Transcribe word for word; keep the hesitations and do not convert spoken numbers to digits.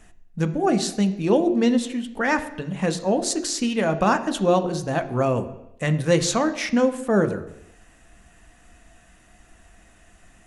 The boys think the old minister's grafting has all succeeded about as well as that row, and they search no further.